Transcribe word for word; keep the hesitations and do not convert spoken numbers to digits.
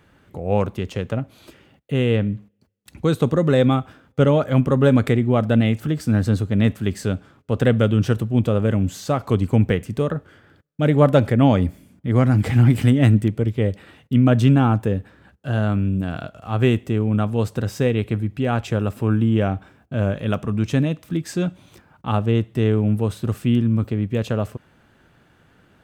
corti, eccetera. E questo problema però è un problema che riguarda Netflix, nel senso che Netflix potrebbe ad un certo punto avere un sacco di competitor, ma riguarda anche noi, riguarda anche noi clienti, perché immaginate um, avete una vostra serie che vi piace alla follia uh, e la produce Netflix, avete un vostro film che vi piace alla follia